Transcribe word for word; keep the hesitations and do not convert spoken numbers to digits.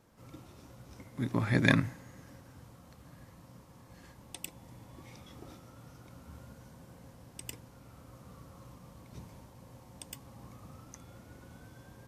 we go ahead and